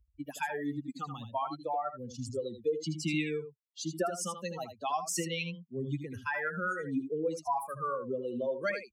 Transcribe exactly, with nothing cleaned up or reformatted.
need to hire you to become my bodyguard when she's really bitchy to you. She does something like dog sitting where you can hire her and you always offer her a really low rate.